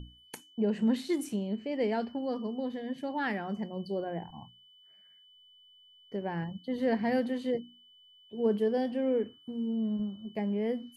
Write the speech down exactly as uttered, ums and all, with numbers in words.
有什么事情非得要通过和陌生人说话，然后才能做得了，对吧？就是还有就是，我觉得就是嗯，感觉